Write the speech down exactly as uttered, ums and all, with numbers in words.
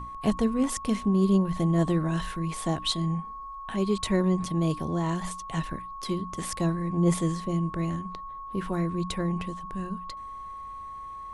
At the risk of meeting with another rough reception, I determined to make a last effort to discover Missus Van Brandt before I returned to the boat.